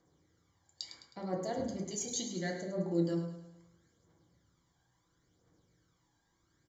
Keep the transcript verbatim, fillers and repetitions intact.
аватар две тысячи девятого года